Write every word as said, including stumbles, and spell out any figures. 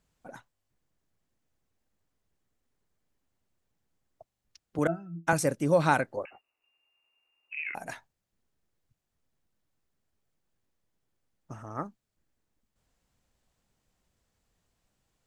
Voilà. Pura acertijo hardcore. Para. Ajá.